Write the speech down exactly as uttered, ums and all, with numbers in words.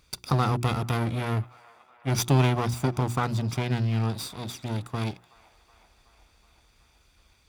a little bit about your your story with football fans in training. You know, it's it's really quite